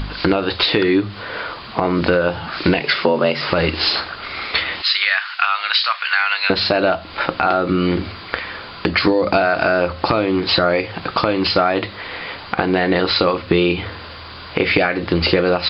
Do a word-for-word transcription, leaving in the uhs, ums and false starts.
another two on the next four base plates. So yeah, I'm going to stop it now and I'm going to set up um, a draw, uh, a clone, sorry, a clone side, and then it'll sort of be, if you added them together, that's